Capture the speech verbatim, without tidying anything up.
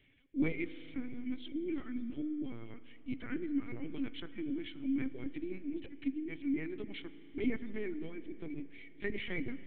واقف مسؤول عن ان هو يتعامل مع العملاء بشكل مباشر، هم يبقوا قادرين متاكدين مية في المية ان ده بشر، مية في المية ان ده واقف قدامهم. تاني حاجه